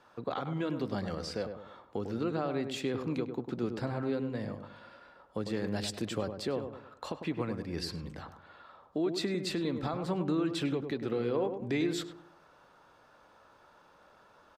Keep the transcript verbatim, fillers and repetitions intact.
그 안면도 다녀왔어요. 모두들 가을에 취해 흥겹고 뿌듯한 하루였네요. 어제 날씨도 좋았죠? 커피 보내드리겠습니다. 오칠이칠 님 방송 늘 즐겁게 들어요. 내일 수...